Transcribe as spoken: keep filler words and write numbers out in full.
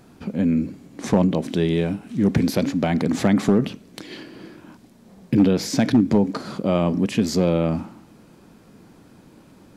in front of the European Central Bank in Frankfurt. In the second book, uh, which is a